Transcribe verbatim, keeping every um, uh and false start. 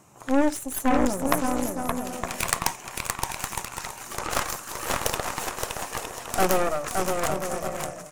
Where's the sound? Where's the sound? Other, other, other, other.